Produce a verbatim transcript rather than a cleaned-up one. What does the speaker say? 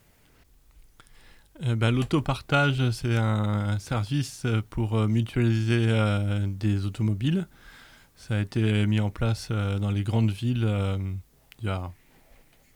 Euh, bah, l'autopartage, c'est un service pour euh, mutualiser euh, des automobiles. Ça a été mis en place euh, dans les grandes villes euh, il y a